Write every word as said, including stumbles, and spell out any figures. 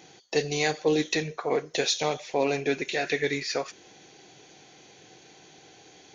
The Neapolitan code does not fall into the categories of